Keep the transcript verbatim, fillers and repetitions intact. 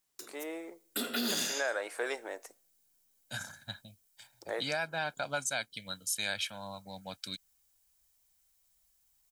que assim não era, infelizmente. É, E a da Kawasaki, mano, você acha uma, uma moto